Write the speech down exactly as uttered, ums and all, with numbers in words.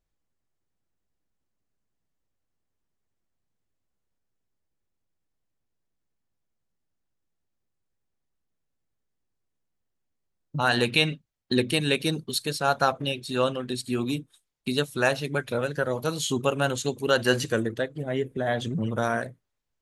हाँ लेकिन लेकिन लेकिन उसके साथ आपने एक चीज और नोटिस की होगी कि जब फ्लैश एक बार ट्रेवल कर रहा होता है तो सुपरमैन उसको पूरा जज कर लेता है कि हाँ ये फ्लैश घूम रहा है।